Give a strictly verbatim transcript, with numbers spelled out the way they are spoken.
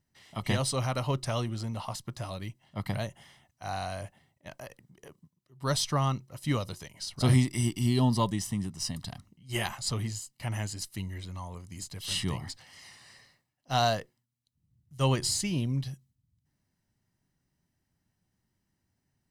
Okay. He also had a hotel. He was into hospitality. Okay. Right. Uh, restaurant, a few other things. Right? So he, he he owns all these things at the same time. Yeah. So he's kind of has his fingers in all of these different sure. things. Uh, though it seemed